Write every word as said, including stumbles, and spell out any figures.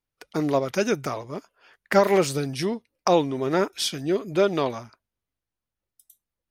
En la batalla d'Alba, Carles d'Anjou el nomenà senyor de Nola.